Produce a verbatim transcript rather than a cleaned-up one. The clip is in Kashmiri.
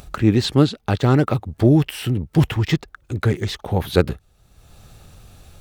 کرٛیٖلس منٛز اچانک اکھ بھوٗت سُند بُتھ وٕچھتھ گٔیہ أسۍ خوفزدٕ۔